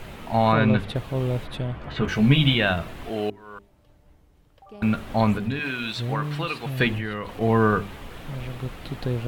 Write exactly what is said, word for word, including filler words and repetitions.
on social media or on the news or a political figure or